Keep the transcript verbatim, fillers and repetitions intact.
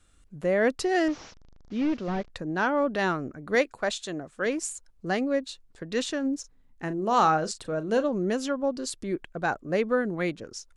There it is. You'd like to narrow down a great question of race, language, traditions, and laws to a little miserable dispute about labor and wages.